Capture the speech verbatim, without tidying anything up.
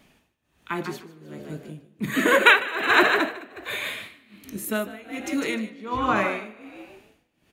I just really like cooking. So they get to enjoy